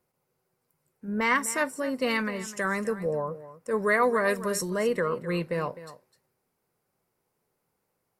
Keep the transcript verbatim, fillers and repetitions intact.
Massively damaged during the war, the railroad was later rebuilt.